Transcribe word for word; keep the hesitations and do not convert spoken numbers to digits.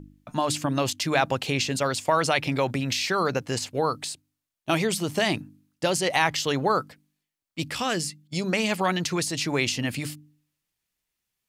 most from those two applications are, as far as I can go, being sure that this works. Now, here's the thing. Does it actually work? Because you may have run into a situation if you